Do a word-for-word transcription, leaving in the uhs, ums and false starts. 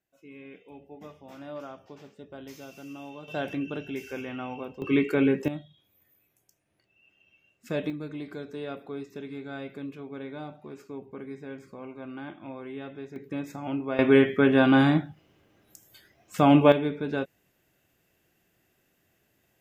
ये ओप्पो का फ़ोन है और आपको सबसे पहले क्या करना होगा, सेटिंग पर क्लिक कर लेना होगा। तो क्लिक कर लेते हैं। सेटिंग पर क्लिक करते ही आपको इस तरीके का आइकन शो करेगा। आपको इसको ऊपर की साइड स्क्रॉल करना है और ये आप देख सकते हैं साउंड वाइब्रेट पर जाना है। साउंड वाइब्रेट पर जा